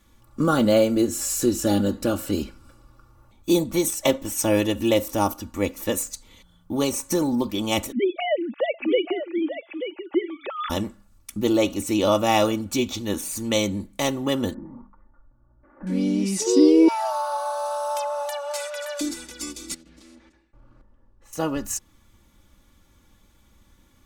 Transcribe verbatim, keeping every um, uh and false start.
My name is Susanna Duffy. In this episode of Left After Breakfast, we're still looking at the, um, the legacy of our Indigenous men and women. So it's